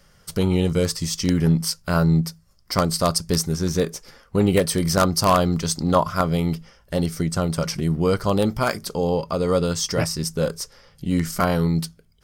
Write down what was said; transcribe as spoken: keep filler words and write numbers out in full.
being a university student and trying to start a business? Is it when you get to exam time just not having any free time to actually work on impact, or are there other stresses that you found